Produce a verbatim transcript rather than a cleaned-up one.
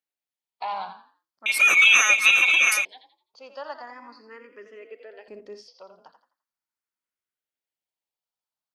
Ah. Sí, toda la carga emocional y pensaría que toda la gente es tonta.